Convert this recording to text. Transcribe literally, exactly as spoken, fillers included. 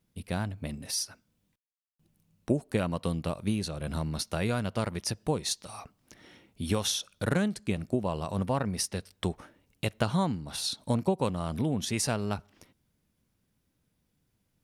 ikään mennessä. Puhkeamatonta viisauden hammasta ei aina tarvitse poistaa. Jos röntgenkuvalla on varmistettu, että hammas on kokonaan luun sisällä,